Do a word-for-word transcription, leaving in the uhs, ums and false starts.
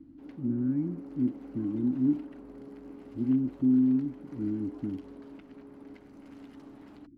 nine eight seven eight zero two uh, five.